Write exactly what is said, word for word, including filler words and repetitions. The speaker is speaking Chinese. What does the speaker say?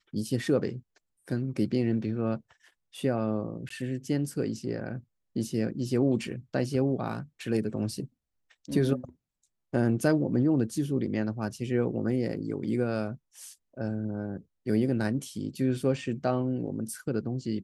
一些设备，分给病人，比如说需要实时监测一些一些一些物质、代谢物啊之类的东西。就是说，嗯，在我们用的技术里面的话，其实我们也有一个呃有一个难题，就是说是当我们测的东西